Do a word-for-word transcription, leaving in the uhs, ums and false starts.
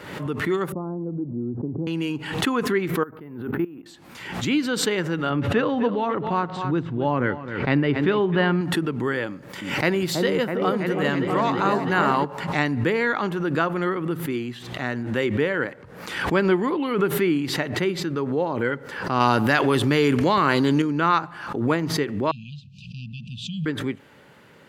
the purifying of the Jews, containing two or three firkins apiece. Jesus saith unto them, Fill the water pots with water. And they filled them to the brim. And he saith unto them, Draw out now, and bear unto the governor of the feast. And they bear it. When the ruler of the feast had tasted the water uh, that was made wine, and knew not whence it was, but the servants which